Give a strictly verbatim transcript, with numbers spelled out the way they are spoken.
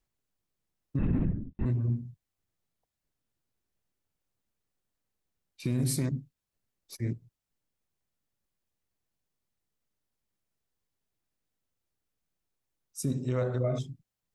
Uhum. Uhum. Sim, sim, sim. Sim, eu, eu acho.